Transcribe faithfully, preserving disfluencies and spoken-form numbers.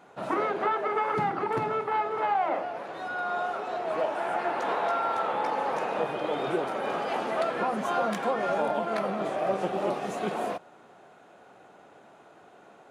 Konstant tar jag.